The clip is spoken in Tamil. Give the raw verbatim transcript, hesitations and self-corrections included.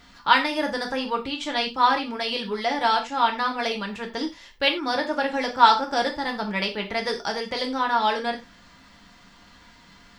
அன்னையர் தினத்தை ஒட்டி சென்னை பாரிமுனையில் உள்ள ராஜா அண்ணாமலை மன்றத்தில் பெண் மருத்துவர்களுக்காக கருத்தரங்கம் நடைபெற்றது. அதில் தெலுங்கானா ஆளுநர்